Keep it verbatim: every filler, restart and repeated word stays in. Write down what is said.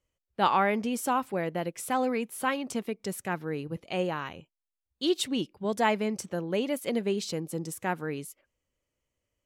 the R and D software that accelerates scientific discovery with A I. Each week, we'll dive into the latest innovations and discoveries,